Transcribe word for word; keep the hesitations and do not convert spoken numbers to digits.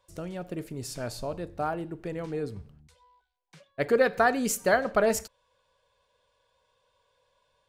Então em alta definição é só o detalhe do pneu mesmo. É que o detalhe externo parece que